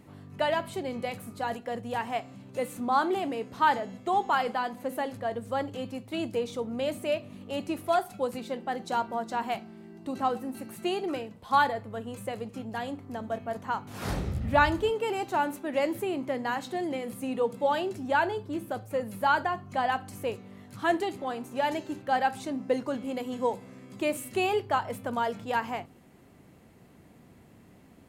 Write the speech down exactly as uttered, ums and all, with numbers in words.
Corruption index जारी कर दिया है। इस मामले में भारत दो पायदान फिसलकर एक सौ तिरासी देशों में से इक्यासी पोजीशन पर जा पहुंचा है। दो हज़ार सोलह में भारत वहीं उन्यासी नंबर पर था। रैंकिंग के लिए ट्रांसपेरेंसी इंटरनेशनल ने जीरो पॉइंट यानी कि सबसे ज्यादा करप्ट से हंड्रेड पॉइंट्स यानी कि करप्शन बिल्कुल भी नहीं हो के स्केल का इस्तेमाल किया है।